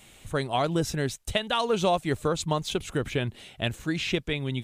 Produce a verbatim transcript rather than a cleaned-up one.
offering our listeners ten dollars off your first month subscription and free shipping when you